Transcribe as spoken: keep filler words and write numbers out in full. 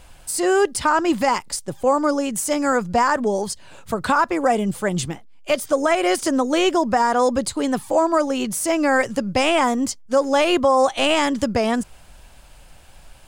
sued Tommy Vext, the former lead singer of Bad Wolves, for copyright infringement. It's the latest in the legal battle between the former lead singer, the band, the label, and the band's